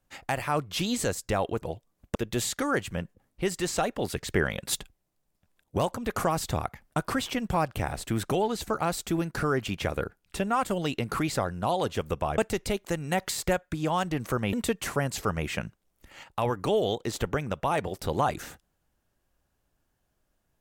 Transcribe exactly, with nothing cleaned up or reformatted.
at how Jesus dealt with the discouragement his disciples experienced. Welcome to Crosstalk, a Christian podcast whose goal is for us to encourage each other to not only increase our knowledge of the Bible, but to take the next step beyond information to transformation. Our goal is to bring the Bible to life.